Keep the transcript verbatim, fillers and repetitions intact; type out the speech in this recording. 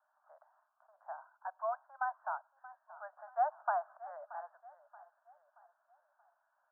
Peter, I brought you my son, who is possessed by a spirit that is